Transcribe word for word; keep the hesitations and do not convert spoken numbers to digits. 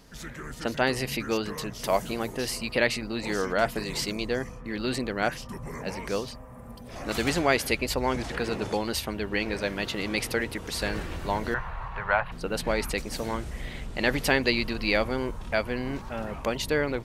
Sometimes if he goes into talking like this, you can actually lose your ref. As you see me there, you're losing the ref as it goes. Now the reason why it's taking so long is because of the bonus from the ring. As I mentioned, it makes thirty-two percent longer, the ref, so that's why it's taking so long. And every time that you do the Elven, Elven uh, punch there on the